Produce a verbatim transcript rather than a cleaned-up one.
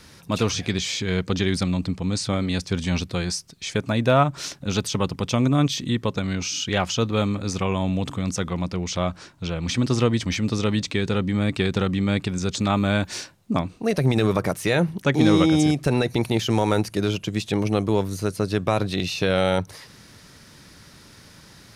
Mateusz się kiedyś podzielił ze mną tym pomysłem i ja stwierdziłem, że to jest świetna idea, że trzeba to pociągnąć i potem już ja wszedłem z rolą młotkującego Mateusza, że musimy to zrobić, musimy to zrobić, kiedy to robimy, kiedy to robimy, kiedy zaczynamy. No. no i tak minęły wakacje. Tak minęły I wakacje. I ten najpiękniejszy moment, kiedy rzeczywiście można było w zasadzie bardziej się